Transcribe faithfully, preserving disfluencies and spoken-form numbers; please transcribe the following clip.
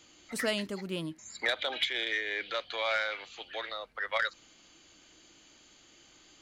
последните години? Смятам, че да, това е в отборна превара.